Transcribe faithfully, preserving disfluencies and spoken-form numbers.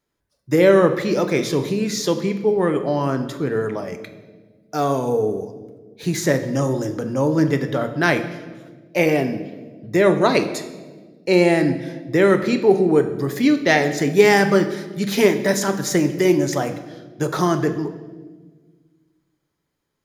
There are pe okay, so he's so people were on Twitter like, "Oh, he said Nolan, but Nolan did The Dark Knight," and they're right. And there are people who would refute that and say, "Yeah, but you can't that's not the same thing as, like, the con the"